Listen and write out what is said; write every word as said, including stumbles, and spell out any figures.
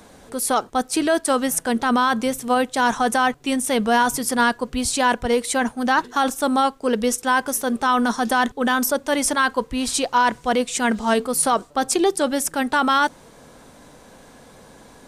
पछिल्लो चौबिस घण्टामा देशभर चार हजार तीन सय बयासी जनाको पीसीआर परीक्षण हुँदा हालसम्म कुल बीस लाख सन्ताउन्न हजार उनासत्तरी जनाको पीसीआर परीक्षण भएको छ। पछिल्लो चौबिस घण्टामा